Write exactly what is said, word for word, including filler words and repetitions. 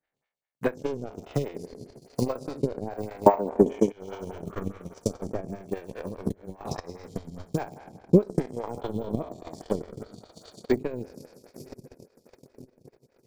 That being not the case, unless it's not having a lot of issues and stuff like that, and then get like that. Most people have to know about these things because